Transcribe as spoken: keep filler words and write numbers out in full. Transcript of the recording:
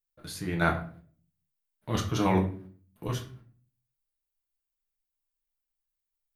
siinä, olisiko se ollut, olis,